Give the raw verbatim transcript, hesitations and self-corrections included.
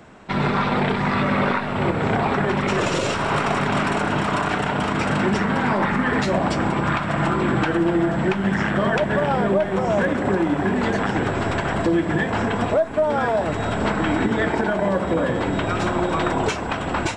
So we can exit, we can exit of our play.